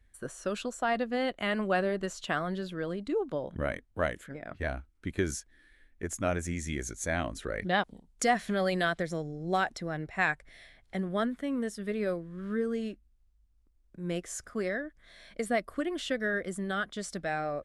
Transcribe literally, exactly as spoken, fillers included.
the social side of it, and whether this challenge is really doable. Right, right. For you. Yeah, because it's not as easy as it sounds, right? No, definitely not. There's a lot to unpack. And one thing this video really makes clear is that quitting sugar is not just about